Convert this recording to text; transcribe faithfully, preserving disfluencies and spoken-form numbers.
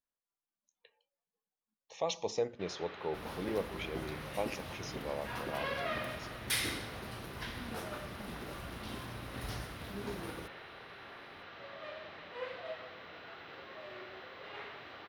"Twarz posępnie słodką pochyliła ku ziemi, w palcach przesuwała korale obrazy."